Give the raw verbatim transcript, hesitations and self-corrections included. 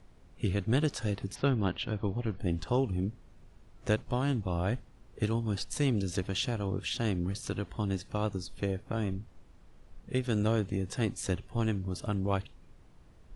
He had meditated so much over what had been told him, that by and by it almost seemed as if a shadow of shame rested upon his father's fair fame, even though the attaint set upon him was unright.